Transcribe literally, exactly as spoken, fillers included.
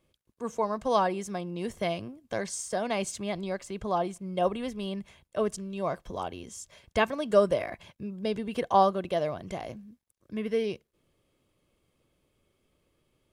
Reformer Pilates, my new thing. They're so nice to me at New York City Pilates. Nobody was mean. Oh, it's New York Pilates. Definitely go there. Maybe we could all go together one day. Maybe they...